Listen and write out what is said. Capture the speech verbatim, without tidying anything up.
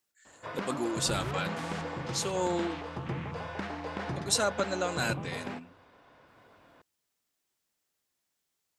na pag-uusapan. So, pag-usapan na lang natin